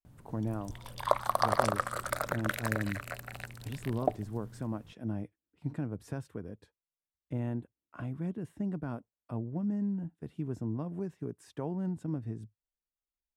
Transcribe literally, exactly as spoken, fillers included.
of Cornell. And I um, I just loved his work so much, and I became kind of obsessed with it. And I read a thing about a woman that he was in love with who had stolen some of his